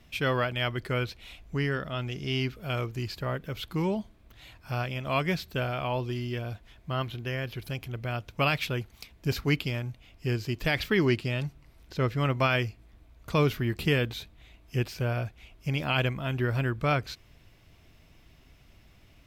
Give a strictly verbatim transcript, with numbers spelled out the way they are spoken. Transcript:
show right now because we are on the eve of the start of school. Uh, in August, uh, all the uh, moms and dads are thinking about, well, actually, this weekend is the tax-free weekend. So if you want to buy clothes for your kids, it's uh, any item under one hundred bucks.